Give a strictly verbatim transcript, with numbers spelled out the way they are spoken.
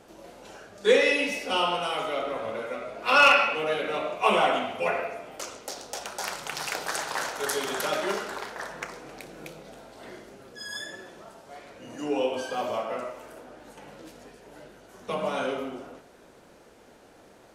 They Samanaga Ramada, ah, Morena, Alani, what? You all stop, Taka.